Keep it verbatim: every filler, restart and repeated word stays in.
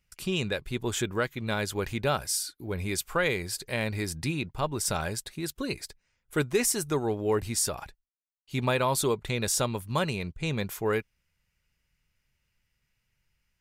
keen that people should recognize what he does. When he is praised and his deed publicized, he is pleased, for this is the reward he sought. He might also obtain a sum of money in payment for it.